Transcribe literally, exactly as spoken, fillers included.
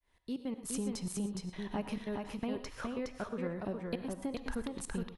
Even seemed to seem to I could I could note clear odor of innocent potency